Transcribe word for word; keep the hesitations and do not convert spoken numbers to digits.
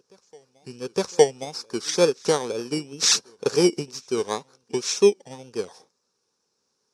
une performance que seul Carl Lewis rééditera au saut en longueur.